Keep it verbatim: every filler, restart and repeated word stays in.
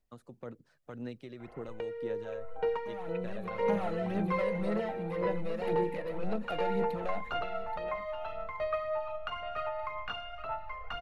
उसको पढ़ पढ़ने के लिए भी थोड़ा वो किया जाए, एक हाँ, मैं पैराग्राफ हाँ, मैं, मैं, मेरा मेरा मेरा ये कह रहा है, मतलब अगर ये थोड़ा